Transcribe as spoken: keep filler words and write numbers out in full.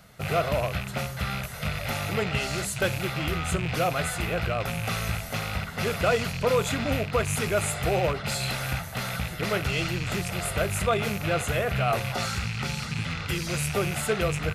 город. Мне не стать любимцем гомосеков, да и, впрочем, упаси Господь. Мне не в жизни стать своим для зэков, и мы столь слезных